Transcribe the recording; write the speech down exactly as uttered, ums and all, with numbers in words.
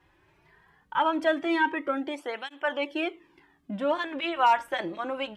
अब हम चलते हैं यहाँ पे ट्वेंटी सेवन पर। देखिए, जोहन बी वाटसन मनोविज्ञान